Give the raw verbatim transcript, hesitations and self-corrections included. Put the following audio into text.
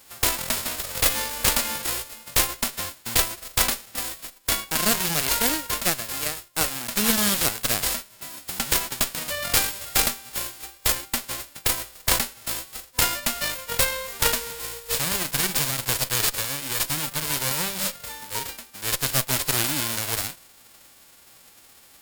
Ràdio Maricel, cada dia al matí amb nosaltres. Són el tretze d'Artes de Festa i estan a punt de des que es va construir i inaugurar.